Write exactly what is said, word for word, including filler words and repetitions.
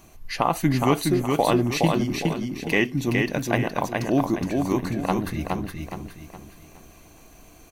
Scharfe Gewürze, Gewürze vor allem Chili, Chili, Chili gelten somit als eine Art Droge und wirken anregend.